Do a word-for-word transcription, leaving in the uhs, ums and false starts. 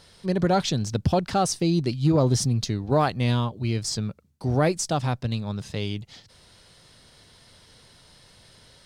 Minute Productions, the podcast feed that you are listening to right now. We have some great stuff happening on the feed.